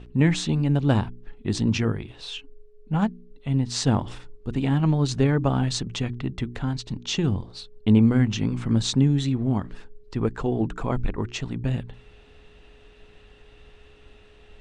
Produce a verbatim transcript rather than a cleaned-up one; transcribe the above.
Nursing in the lap is injurious, not in itself, but the animal is thereby subjected to constant chills in emerging from a snoozy warmth to a cold carpet or chilly bed.